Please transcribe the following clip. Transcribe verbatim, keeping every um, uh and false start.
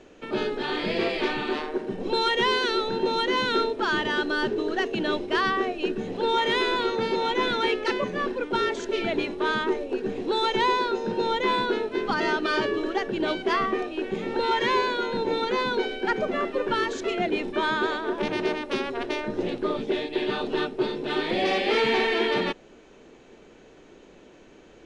Morão, morão, para madura que não cai. Morão, morão, e catucar por baixo que ele vai. Morão, morão, para madura que não cai. Morão, morão, catucar por baixo que ele vai. Chegou o general da banda, é.